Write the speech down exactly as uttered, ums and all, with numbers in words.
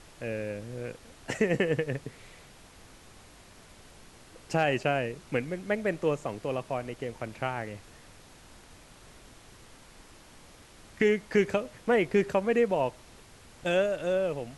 เออใช่ใช่เหมือนแม่งเป็นตัวสองตัวละครในเกมคอนทราไงคือคือเขาไม่คือเขาไม่ได้บอกเออเออผม